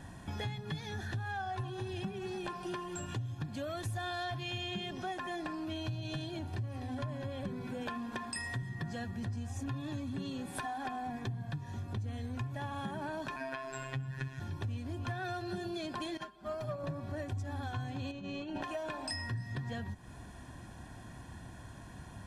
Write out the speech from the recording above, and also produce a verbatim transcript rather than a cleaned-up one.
जब जिस्म ही सारा जलता फिर दामन दिल को बचाए क्या जब